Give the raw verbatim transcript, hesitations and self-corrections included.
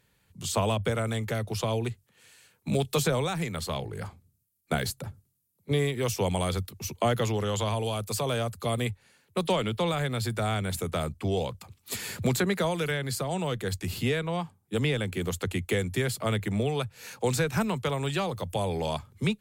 salaperäinenkään kuin Sauli, mutta se on lähinnä Saulia näistä. Niin jos suomalaiset aika suuri osa haluaa, että Sale jatkaa, niin no toi nyt on lähinnä sitä äänestetään tuota. Mutta se, mikä Olli Rehnissä on oikeasti hienoa ja mielenkiintoistakin kenties, ainakin mulle, on se, että hän on pelannut jalkapalloa